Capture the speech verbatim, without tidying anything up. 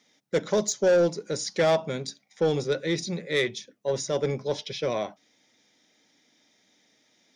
The Cotswold Escarpment forms the eastern edge of southern Gloucestershire.